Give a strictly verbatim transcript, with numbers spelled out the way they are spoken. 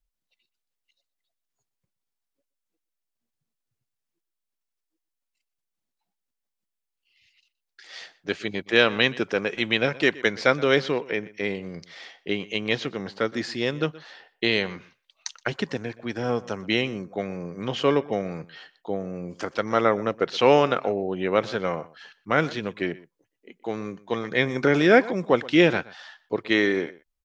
Definitivamente, tener y mira que pensando eso en en en en eso que me estás diciendo, em, hay que tener cuidado también con no solo con con tratar mal a una persona o llevárselo mal, sino que eh, con con en realidad con cualquiera, porque